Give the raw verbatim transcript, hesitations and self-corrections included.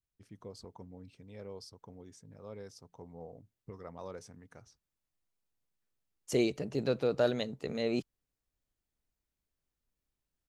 científicos o como ingenieros o como diseñadores o como programadores en mi caso. Sí, te entiendo totalmente. Me vi